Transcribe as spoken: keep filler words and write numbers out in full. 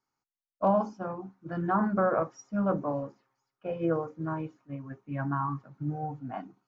Also, the number of syllables scales nicely with the amount of movement.